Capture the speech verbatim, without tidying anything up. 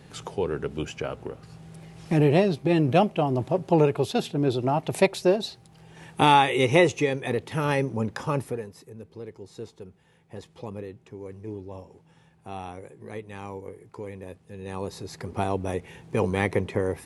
next quarter to boost job growth. And it has been dumped on the po political system, is it not, to fix this? Uh, it has, Jim, at a time when confidence in the political system has plummeted to a new low. Uh, right now, according to an analysis compiled by Bill McIntyre,